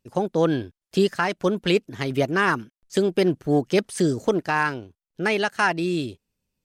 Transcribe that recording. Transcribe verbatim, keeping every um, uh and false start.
ของตนที่ขายผลผลิตให้เวียดนามซึ่งเป็นผู้เก็บซื้อคนกลางในราคาดี